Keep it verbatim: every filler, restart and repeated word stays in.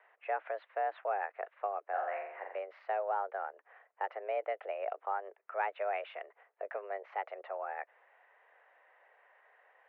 Joffre's first work at Fort Billy had been so well done that immediately upon graduation, the government set him to work.